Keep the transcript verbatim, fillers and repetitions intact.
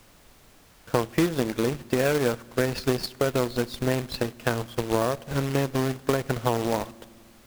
Confusingly, the area of Graiseley straddles its namesake council ward and neighbouring Blakenhall ward.